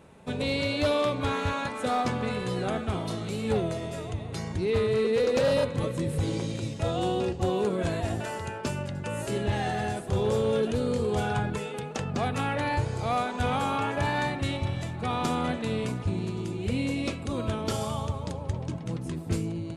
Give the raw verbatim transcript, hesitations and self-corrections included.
ni yóò máa tọ́ mi lọ́nà yìí o. Mo ti fi gbogbo rẹ̀ sílẹ̀ f'Olúwa mi. Ọ̀nà rẹ̀ ọ̀nà rẹ̀ nìkan ni kì í kùnà. Mo ti fi